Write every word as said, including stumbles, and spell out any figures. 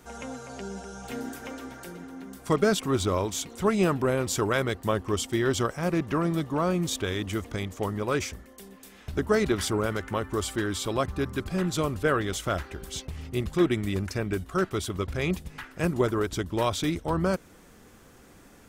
For best results, three M brand ceramic microspheres are added during the grind stage of paint formulation. The grade of ceramic microspheres selected depends on various factors, including the intended purpose of the paint and whether it's a glossy or matte.